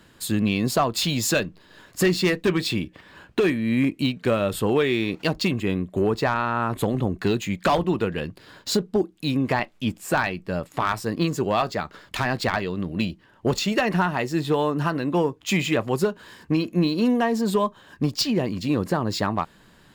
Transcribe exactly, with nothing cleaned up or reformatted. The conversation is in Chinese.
值年少气盛，这些对不起，对于一个所谓要竞选国家总统格局高度的人，是不应该一再的发生。因此，我要讲他要加油努力。我期待他还是说他能够继续啊，否则你你应该是说，你既然已经有这样的想法。